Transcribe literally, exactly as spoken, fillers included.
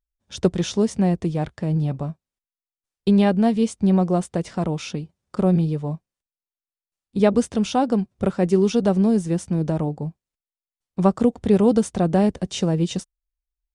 что пришлось на это яркое небо. И ни одна весть не могла стать хорошей, кроме его. Я быстрым шагом проходил уже давно известную дорогу. Вокруг природа страдает от человеческого